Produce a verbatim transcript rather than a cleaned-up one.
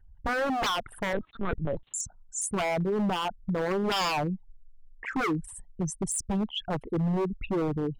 Bear not false witness, slander not nor lie. Truth is the speech of inward purity.